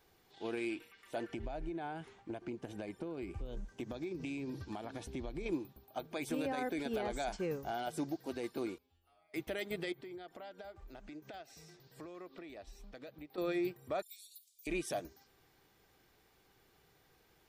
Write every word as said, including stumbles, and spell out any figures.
Uri, saan tibagi na, napintas da ito eh. Tibagim, di malakas tibagim. Agpaiso nga da ito nga talaga. Uh, subok ko da ito eh. Itry nyo da ito nga product, napintas. Fluoroprias. Taga dito eh, bag, irisan.